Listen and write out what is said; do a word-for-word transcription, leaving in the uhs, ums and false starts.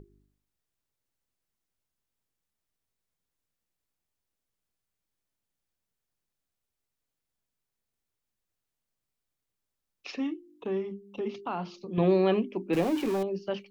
Sim, tem, tem espaço. Não é muito grande, mas acho que